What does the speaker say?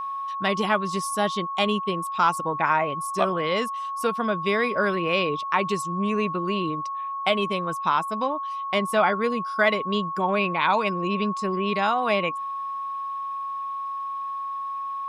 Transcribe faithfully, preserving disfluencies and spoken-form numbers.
My dad was just such an anything's possible guy and still is. So from a very early age, I just really believed anything was possible. And so I really credit me going out and leaving Toledo and